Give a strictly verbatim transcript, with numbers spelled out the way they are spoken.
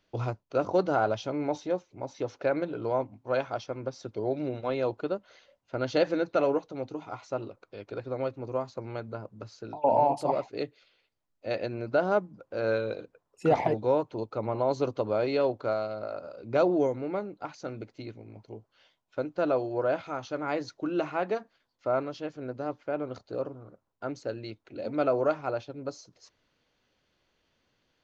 وهتاخدها علشان مصيف مصيف كامل اللي هو رايح عشان بس تعوم وميه وكده. فانا شايف ان انت لو رحت مطروح احسن لك، كده كده ميه مطروح احسن من ميه دهب. بس اه اه النقطه بقى صح. في ايه؟ آه، ان دهب آه، سياحية. كخروجات وكمناظر طبيعيه وكجو عموما احسن بكتير من مطروح. فانت لو رايحة عشان عايز كل حاجه، فانا شايف ان دهب فعلا اختيار امثل ليك. لا اما لو رايح علشان بس